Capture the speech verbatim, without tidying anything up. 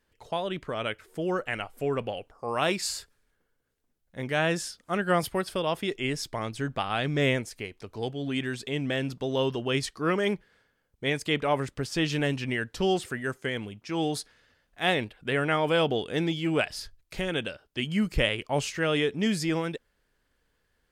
quality product for an affordable price. And guys, Underground Sports Philadelphia is sponsored by Manscaped, the global leaders in men's below-the-waist grooming. Manscaped offers precision-engineered tools for your family jewels, and they are now available in the U S, Canada, the U K, Australia, New Zealand,